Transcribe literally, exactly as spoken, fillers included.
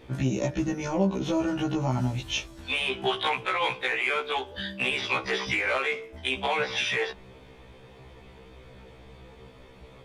Vi, epidemiolog Zoran Radovanović. Mi u tom prvom periodu nismo testirali i bolest šest